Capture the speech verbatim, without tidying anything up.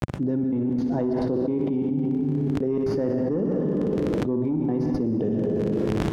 The men's ice hockey team plays at the Goggin Ice Center.